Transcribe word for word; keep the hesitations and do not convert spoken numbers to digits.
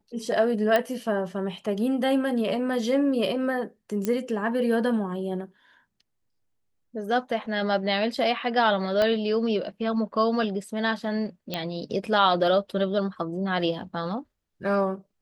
مش قوي دلوقتي ف... فمحتاجين دايما يا اما جيم يا اما تنزلي تلعبي رياضة معينة. بالظبط، احنا ما بنعملش اي حاجة على مدار اليوم يبقى فيها مقاومة لجسمنا عشان يعني يطلع عضلات ونفضل محافظين عليها، فاهمة؟ اه.